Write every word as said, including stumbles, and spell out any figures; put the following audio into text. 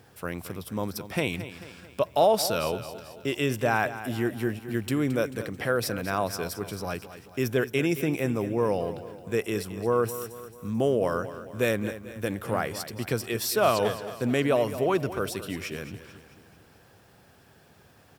suffering, for those moments of pain, but also it is that you're, you're, you're doing the, the comparison analysis, which is like, is there anything in the world that is worth more than, than Christ? Because if so, then maybe I'll avoid the persecution.